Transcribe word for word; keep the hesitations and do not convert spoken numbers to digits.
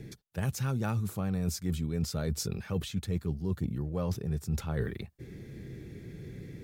That's how Yahoo Finance gives you insights and helps you take a look at your wealth in its entirety.